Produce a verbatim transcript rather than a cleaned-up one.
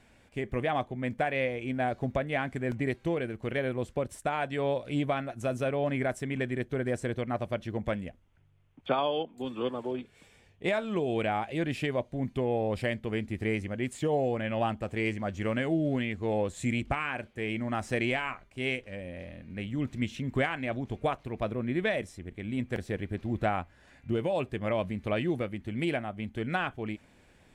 che proviamo a commentare in compagnia anche del direttore del Corriere dello Sport Stadio, Ivan Zazzaroni. Grazie mille direttore di essere tornato a farci compagnia. Ciao, buongiorno a voi. E allora, io ricevo appunto centoventitreesima edizione, novantatreesima girone unico, si riparte in una Serie A che eh, negli ultimi cinque anni ha avuto quattro padroni diversi, perché l'Inter si è ripetuta due volte, però ha vinto la Juve, ha vinto il Milan, ha vinto il Napoli.